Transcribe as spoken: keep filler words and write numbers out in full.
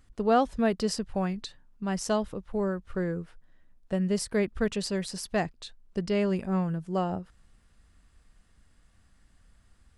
The wealth might disappoint, myself a poorer prove, than this great purchaser suspect, the daily own of love.